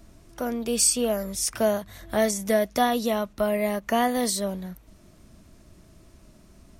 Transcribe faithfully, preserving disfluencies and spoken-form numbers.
Condicions que es detalla per a cada zona.